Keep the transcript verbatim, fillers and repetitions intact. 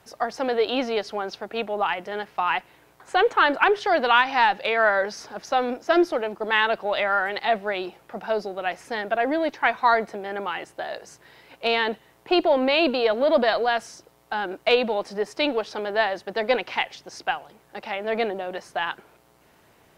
are some of the easiest ones for people to identify. Sometimes, I'm sure that I have errors of some, some sort of grammatical error in every proposal that I send, but I really try hard to minimize those. And people may be a little bit less um, able to distinguish some of those, but they're going to catch the spelling, okay, and they're going to notice that.